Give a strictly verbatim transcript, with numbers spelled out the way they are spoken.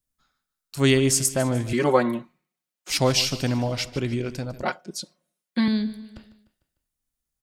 твоєї системи вірувань в щось, що ти не можеш перевірити на практиці. Mm.